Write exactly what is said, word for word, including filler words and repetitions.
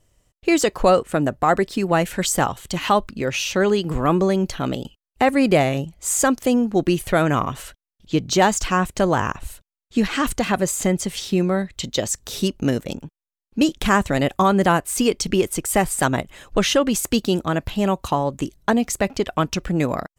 Here's a quote from the barbecue wife herself to help your surely grumbling tummy. Every day, something will be thrown off. You just have to laugh. You have to have a sense of humor to just keep moving. Meet Catherine at On the Dot See It to Be It Success Summit, where she'll be speaking on a panel called The Unexpected Entrepreneur,